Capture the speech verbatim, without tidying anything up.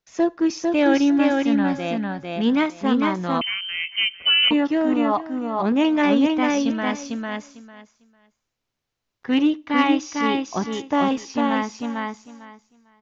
足しておりますので、皆様のご協力をお願いいたします。繰り返しお伝えします。